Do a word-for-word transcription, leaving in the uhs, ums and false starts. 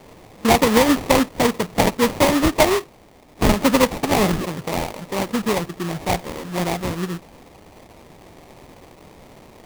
Like a really safe place to practice certain things, because it was hard to get into that. So like, we feel like it's, you know, separate, whatever, we just